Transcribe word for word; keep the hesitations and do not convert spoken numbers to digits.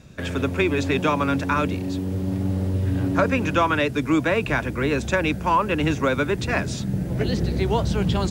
for the previously dominant Audis. Hoping to dominate the Group A category is Tony Pond in his Rover Vitesse. Realistically, what sort of chance